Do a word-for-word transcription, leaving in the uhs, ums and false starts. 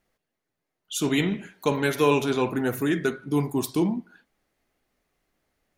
Sovint, com més dolç és el primer fruit d'un costum,